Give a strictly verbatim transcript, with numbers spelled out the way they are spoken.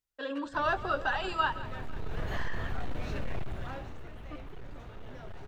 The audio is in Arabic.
للمساواة في أي وقت.